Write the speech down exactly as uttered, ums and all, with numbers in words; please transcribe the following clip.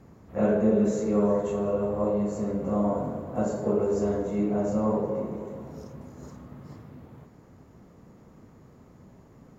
در دل سیاه چاله های زندان از قل و زنجیر عذاب دید.